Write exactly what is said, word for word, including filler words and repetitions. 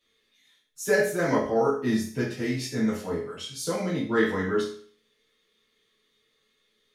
Sets them apart is the taste and the flavors. So many great flavors.